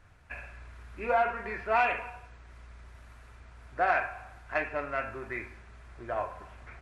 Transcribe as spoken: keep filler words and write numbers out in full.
You have to decide that I shall not do this without Krishna.